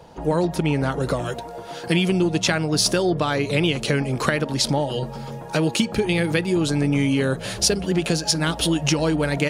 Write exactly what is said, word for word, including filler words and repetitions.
world to me in that regard. And even though the channel is still, by any account, incredibly small, I will keep putting out videos in the new year simply because it's an absolute joy when I get